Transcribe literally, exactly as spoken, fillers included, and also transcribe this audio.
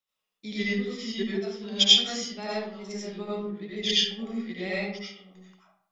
Il est aussi le personnage principal dans les albums Le bébé Schtroumpf et Les Héros Schtroumpfs.